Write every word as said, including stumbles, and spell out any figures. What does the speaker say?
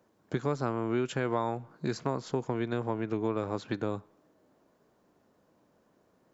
Because I'm wheelchair bound, it's not so convenient for me to go to the hospital.